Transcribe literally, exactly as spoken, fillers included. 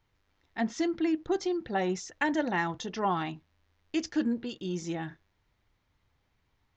and simply put in place and allow to dry. It couldn't be easier.